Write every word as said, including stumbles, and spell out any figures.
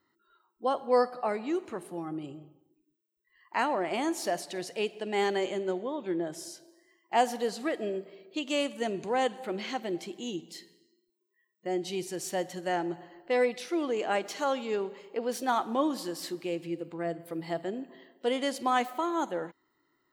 What work are you performing? Our ancestors ate the manna in the wilderness. As it is written, he gave them bread from heaven to eat. Then Jesus said to them, Very truly, I tell you, it was not Moses who gave you the bread from heaven, but it is my Father